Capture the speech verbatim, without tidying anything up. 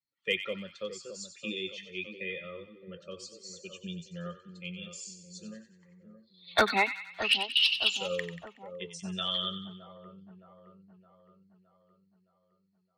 phacomatosis, P H A K O, matosis, which means neurocutaneous sooner. Okay, okay, okay. So okay. It's non, non, non, non, non.